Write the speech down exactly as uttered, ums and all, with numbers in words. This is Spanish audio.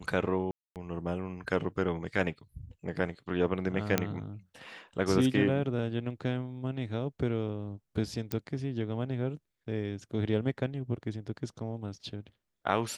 un carro normal, un carro pero mecánico, mecánico, porque yo aprendí mecánico. Ah, La cosa es sí, yo la que, verdad, yo nunca he manejado, pero pues siento que si llego a manejar, eh, escogería el mecánico porque siento que es como más chévere. ah,